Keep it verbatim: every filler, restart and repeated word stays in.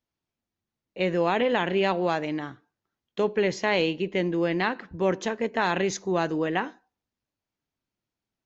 Edo are larriagoa dena, toplessa egiten duenak bortxaketa arriskua duela?